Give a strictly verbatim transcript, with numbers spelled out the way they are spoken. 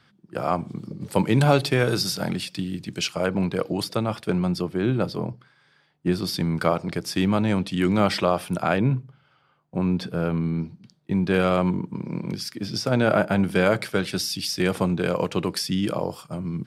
Ja, vom Inhalt her ist es eigentlich die, die Beschreibung der Osternacht, wenn man so will. Also Jesus im Garten Gethsemane und die Jünger schlafen ein. Und ähm, in der, es ist eine, ein Werk, welches sich sehr von der Orthodoxie auch ähm,